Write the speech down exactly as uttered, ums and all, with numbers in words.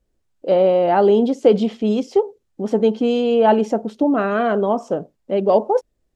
É, além de ser difícil, você tem que ali se acostumar. Nossa, é igual